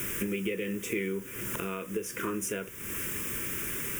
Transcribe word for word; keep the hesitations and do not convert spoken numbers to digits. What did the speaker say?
we get into uh, this concept